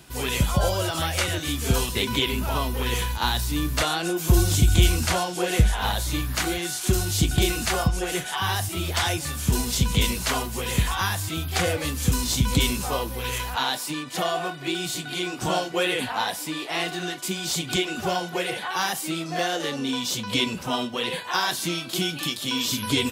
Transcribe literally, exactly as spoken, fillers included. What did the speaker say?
with it. All of my Italy girls, they getting crunk with it. I see Banu Boo, she getting crunk with it. I see Grizz too, she getting crunk with it. I see Isis too, she getting crunk with it. I see Karen too, she getting crunk with it. I see Tara B, she getting crunk with it. I see Angela T, she getting crunk with it. I see Melanie, she getting crunk with it. I see Kiki Key, she getting